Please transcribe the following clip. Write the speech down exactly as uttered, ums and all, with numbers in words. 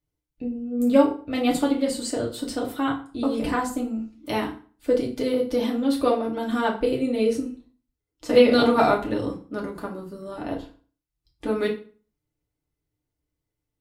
Mm, jo, men jeg tror, de bliver sorteret, sorteret fra i okay. castingen. Ja. Fordi det, det handler sgu om, at man har ben i næsen. Så det er ikke noget, du har oplevet, når du er kommet videre, at du har mødt